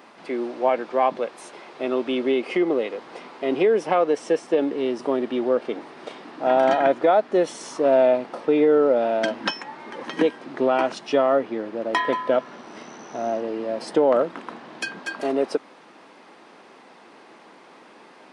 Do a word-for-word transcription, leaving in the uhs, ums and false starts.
to water droplets, and it'll be reaccumulated. And here's how the system is going to be working. Uh, I've got this uh, clear, uh, thick glass jar here that I picked up at a uh, store, and it's a